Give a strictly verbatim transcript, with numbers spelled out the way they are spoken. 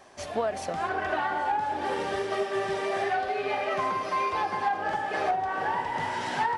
Esfuerzo.